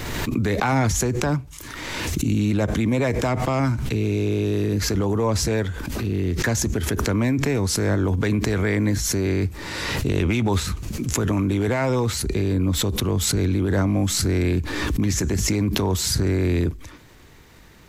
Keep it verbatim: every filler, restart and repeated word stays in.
de A a Z, y la primera etapa eh, se logró hacer eh, casi perfectamente, o sea, los veinte rehenes eh, eh, vivos fueron liberados, eh, nosotros eh, liberamos eh, mil setecientos eh,